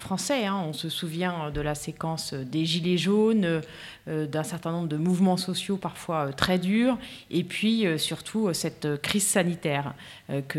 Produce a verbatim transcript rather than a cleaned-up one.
français. Hein. On se souvient de la séquence des Gilets jaunes, euh, d'un certain nombre de mouvements sociaux parfois euh, très durs, et puis euh, surtout euh, cette crise sanitaire euh, que